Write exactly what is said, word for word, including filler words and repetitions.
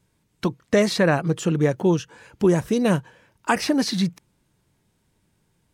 το τέσσερα με τους Ολυμπιακούς, που η Αθήνα άρχισε να συζητήσει